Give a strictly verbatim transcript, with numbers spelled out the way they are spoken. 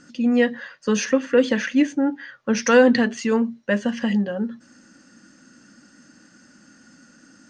Linie soll Schlupflöcher schließen und Steuerhinterziehung besser verhindern.